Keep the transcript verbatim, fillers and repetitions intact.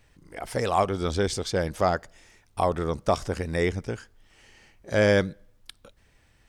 ja, veel ouder dan zestig zijn, vaak ouder dan tachtig en negentig. Uh,